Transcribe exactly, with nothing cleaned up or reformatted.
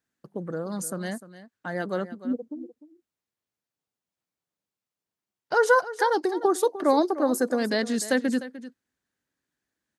a cobrança, né. Aí agora eu tô eu já cara, eu tenho um curso pronto pra você ter uma ideia de cerca de